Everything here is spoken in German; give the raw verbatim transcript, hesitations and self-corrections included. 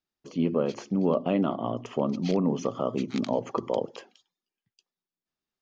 Aus jeweils nur einer Art von Monosacchariden aufgebaut.